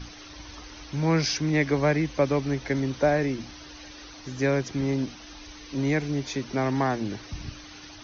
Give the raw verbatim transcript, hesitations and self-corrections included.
Можешь мне говорить подобный комментарий, сделать мне нервничать нормально.